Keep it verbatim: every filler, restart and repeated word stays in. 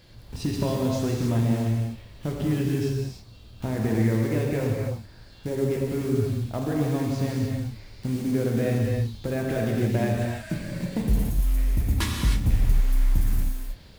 She's falling asleep in my hand. How cute is this? Alright, baby girl, we gotta go. We gotta go get food. I'll bring you home soon, and you can go to bed. But after I give you a bath.